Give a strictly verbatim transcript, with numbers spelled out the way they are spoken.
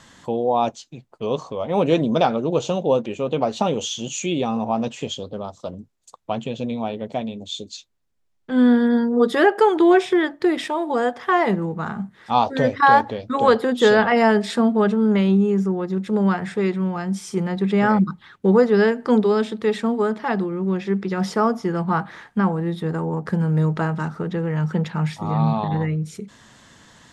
沟啊、隔阂，因为我觉得你们两个如果生活，比如说对吧，像有时区一样的话，那确实对吧，很完全是另外一个概念的事情嗯，我觉得更多是对生活的态度吧。啊。对对就是他如果对对，就觉得，是的，哎呀，生活这么没意思，我就这么晚睡，这么晚起，那就这样对。吧。我会觉得更多的是对生活的态度。如果是比较消极的话，那我就觉得我可能没有办法和这个人很长时间的待在啊。一起。